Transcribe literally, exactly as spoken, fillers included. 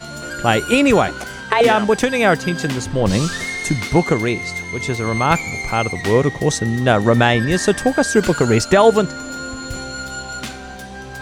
play. Anyway, hey, um, we're turning our attention this morning to Bucharest, which is a remarkable part of the world, of course, in uh, Romania. So talk us through Bucharest. Delve into